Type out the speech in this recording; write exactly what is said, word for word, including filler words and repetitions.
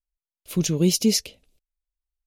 Futuristisk.